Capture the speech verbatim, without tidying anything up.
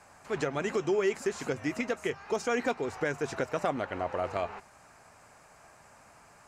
Germany को दो एक से शिकस्त दी थी, जबकि कोस्टा रिका को स्पेन से शिकस्त का सामना करना पड़ा था।